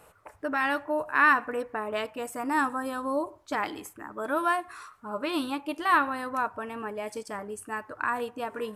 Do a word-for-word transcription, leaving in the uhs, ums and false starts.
તો બાળકો આ આપણે પાડ્યા કે શેના અવયવો ચાલીસના, બરાબર. હવે અહીંયા કેટલા અવયવો આપણને મળ્યા છે ચાલીસના? તો આ રીતે આપણે